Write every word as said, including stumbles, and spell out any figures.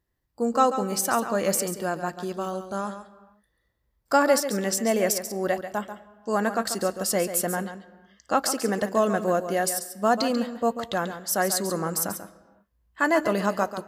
kun kaupungissa alkoi esiintyä väkivaltaa. kahdeskymmenesneljäs kuudetta vuonna kaksituhattaseitsemän kaksikymmentäkolmevuotias Vadim Bogdan sai surmansa. Hänet oli hakattu